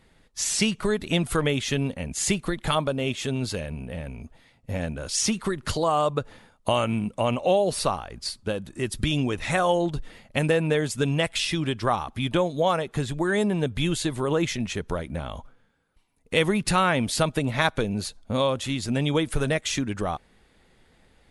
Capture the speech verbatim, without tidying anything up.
secret information and secret combinations and and and a secret club on on all sides, that it's being withheld, and then there's the next shoe to drop. You don't want it because we're in an abusive relationship right now. Every time something happens, oh, geez, and then you wait for the next shoe to drop.